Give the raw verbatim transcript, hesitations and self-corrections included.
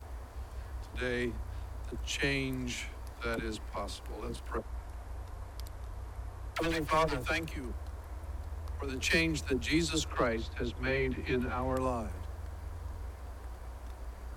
today the change that is possible. Let's pray. Heavenly Father, thank you for the change that Jesus Christ has made in our lives.